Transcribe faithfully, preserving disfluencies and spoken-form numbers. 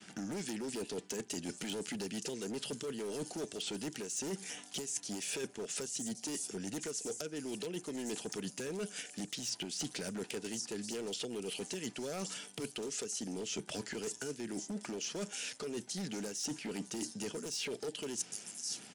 Le vélo vient en tête et de plus en plus d'habitants de la métropole y ont recours pour se déplacer. Qu'est-ce qui est fait pour faciliter les déplacements à vélo dans les communes métropolitaines? Les pistes cyclables quadrillent-elles bien l'ensemble de notre territoire? Peut-on facilement se procurer un vélo où que l'on soit? Qu'en est-il de la sécurité des relations entre les